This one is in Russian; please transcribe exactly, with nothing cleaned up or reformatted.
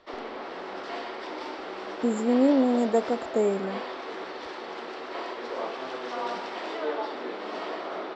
Извини, мне не до коктейля.